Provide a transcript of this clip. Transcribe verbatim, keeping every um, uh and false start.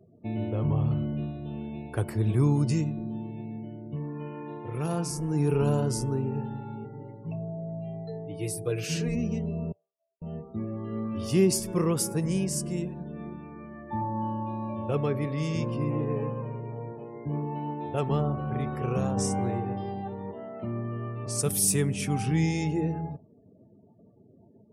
Дома, как и люди, разные-разные. Есть большие, есть просто низкие, дома великие, дома прекрасные, совсем чужие.